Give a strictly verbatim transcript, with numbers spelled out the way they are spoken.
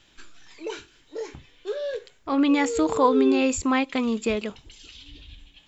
у меня сухо у меня есть майка неделю